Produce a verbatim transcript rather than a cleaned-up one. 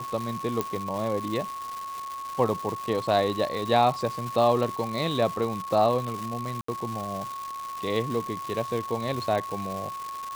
justamente lo que no debería. Pero ¿por qué? O sea, ella, ella se ha sentado a hablar con él, le ha preguntado en algún momento como qué es lo que quiere hacer con él, o sea, como